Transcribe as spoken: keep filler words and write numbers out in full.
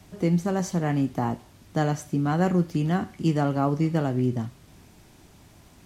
El temps de la serenitat, de l'estimada rutina i del gaudi de la vida.